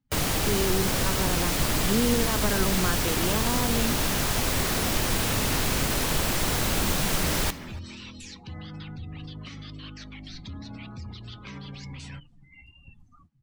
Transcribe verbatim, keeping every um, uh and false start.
Se usa para la comida, para los materiales.